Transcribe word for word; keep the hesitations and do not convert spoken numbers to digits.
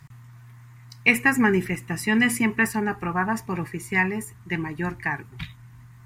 Estas manifestaciones siempre son aprobadas por oficiales de mayor cargo.